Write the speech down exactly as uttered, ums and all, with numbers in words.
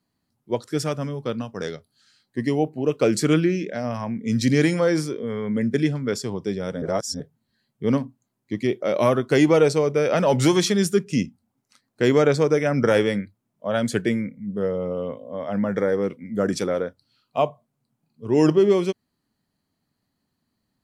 वक्त के साथ हमें वो करना पड़ेगा, क्योंकि वो पूरा कल्चरली हम इंजीनियरिंग वाइज मेंटली हम वैसे होते जा रहे हैं रात से, यू नो, क्योंकि और कई बार ऐसा होता है, and observation is the key. कई बार ऐसा होता है कि आई एम ड्राइविंग और I am sitting and my driver गाड़ी चला रहा है, आप रोड पे भी ऑब्जर्व